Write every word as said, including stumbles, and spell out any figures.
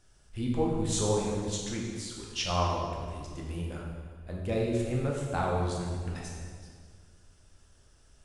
People who saw him in the streets were charmed with his demeanour and gave him a thousand blessings.